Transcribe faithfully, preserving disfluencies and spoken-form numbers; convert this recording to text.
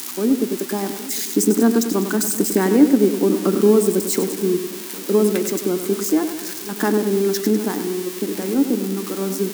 Это такая, несмотря на то, что вам кажется, это фиолетовый, он розово-теплый, розовая теплая фуксия. На камере немножко неправильно его передает, он немного розовый.